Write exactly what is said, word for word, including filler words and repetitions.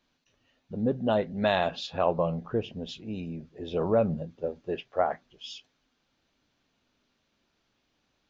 The midnight mass held on Christmas Eve is a remnant of this practice.